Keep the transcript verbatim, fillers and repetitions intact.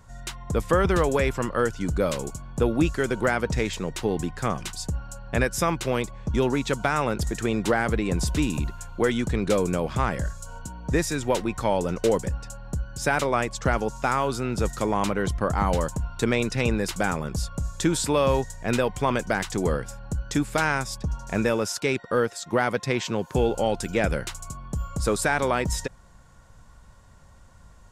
The further away from Earth you go, the weaker the gravitational pull becomes. And at some point, you'll reach a balance between gravity and speed, where you can go no higher. This is what we call an orbit. Satellites travel thousands of kilometers per hour to maintain this balance. Too slow, and they'll plummet back to Earth. Too fast, and they'll escape Earth's gravitational pull altogether. So satellites stay